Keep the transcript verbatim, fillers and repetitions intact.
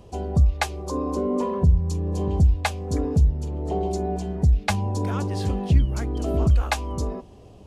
God just hooked you right the fuck up.